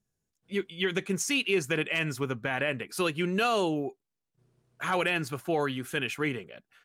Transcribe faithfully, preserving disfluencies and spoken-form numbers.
you, you're the conceit is that it ends with a bad ending. So like you know how it ends before you finish reading it.